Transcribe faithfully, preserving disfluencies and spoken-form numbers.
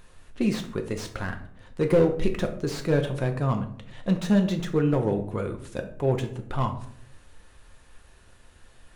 Pleased with this plan, the girl picked up the skirt of her garment and turned into a laurel grove that bordered the path.